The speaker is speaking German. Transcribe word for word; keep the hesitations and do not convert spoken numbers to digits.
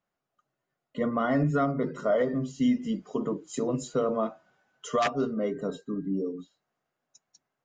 Gemeinsam betreiben sie die Produktionsfirma Troublemaker Studios.